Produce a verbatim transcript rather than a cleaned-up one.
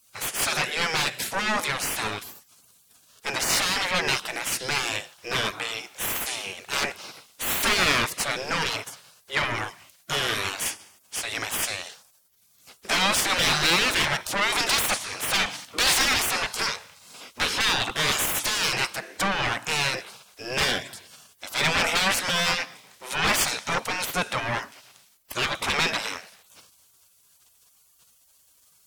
so that you may clothe yourself, and the shame of your nakedness may not be seen, and salve to anoint your eyes, so you may see. Those who may live and reprove and discipline. So be zealous and repent. Behold, I stand at the door and knock. If anyone hears my voice and opens the door, I will come into him